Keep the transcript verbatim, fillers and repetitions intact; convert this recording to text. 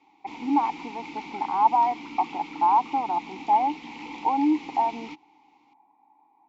klimaaktivistischen Arbeit auf der Straße oder auf dem Feld und ähm,